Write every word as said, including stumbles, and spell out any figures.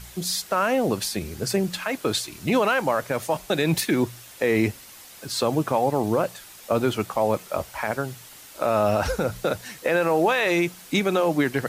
style of scene, the same type of scene. You and I, Mark, have fallen into a, some would call it a rut. Others would call it a pattern. Uh, and in a way, even though we're different